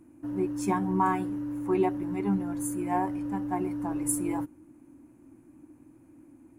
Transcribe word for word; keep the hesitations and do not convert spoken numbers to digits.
de Chiang Mai fue la primera universidad estatal establecida.